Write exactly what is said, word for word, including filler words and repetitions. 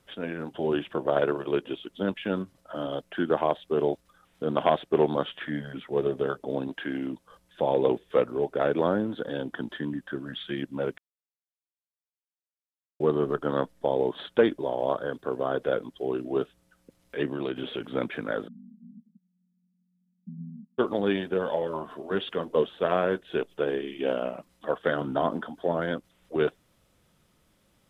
vaccinated employees provide a religious exemption uh, to the hospital, then the hospital must choose whether they're going to follow federal guidelines and continue to receive medication, whether they're going to follow state law and provide that employee with a religious exemption. As certainly there are risks on both sides if they uh, are found not in compliance with